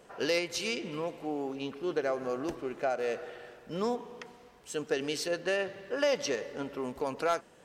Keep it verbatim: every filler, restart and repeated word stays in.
legii, nu cu includerea unor lucruri care nu sunt permise de lege într-un contract.